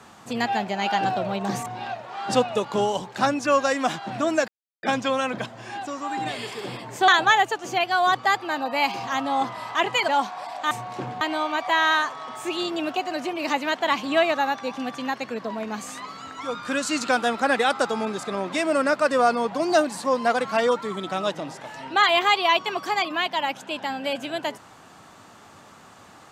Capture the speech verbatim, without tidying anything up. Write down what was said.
になったんじゃないかなと思います。ちょっとこう感情が今どんな感情なのか想像できないんですけど、そうまだちょっと試合が終わった後なので、あのある程度 あ, あのまた次に向けての準備が始まったらいよいよだなっていう気持ちになってくると思います。今日苦しい時間帯もかなりあったと思うんですけども、ゲームの中ではあのどんなふうにそう流れ変えようというふうに考えてたんですか。まあやはり相手もかなり前から来ていたので、自分たち